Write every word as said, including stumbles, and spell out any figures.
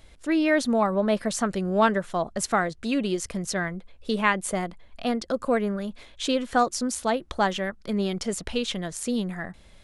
Three years more will make her something wonderful as far as beauty is concerned, he had said, and accordingly she had felt some slight pleasure in the anticipation of seeing her.